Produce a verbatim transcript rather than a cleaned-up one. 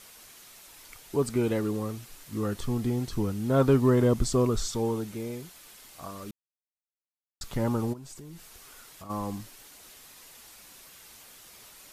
What's good, everyone? You are tuned in to another great episode of Soul of the Game. Uh, Cameron Winston. Um,